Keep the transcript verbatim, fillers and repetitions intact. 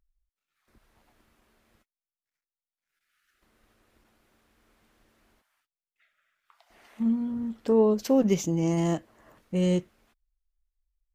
うーんと、そうですね。えーっ